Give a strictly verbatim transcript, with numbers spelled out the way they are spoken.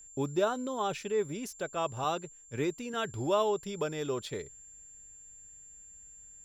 ઉદ્યાનનો આશરે વીસ ટકા ભાગ રેતીના ઢૂવાઓથી બનેલો છે.